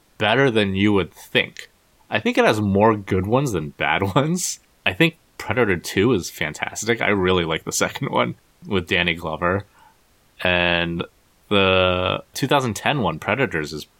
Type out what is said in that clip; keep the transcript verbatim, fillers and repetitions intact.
better than you would think. I think it has more good ones than bad ones. I think Predator two is fantastic. I really like the second one with Danny Glover. And the two thousand ten one, Predators, is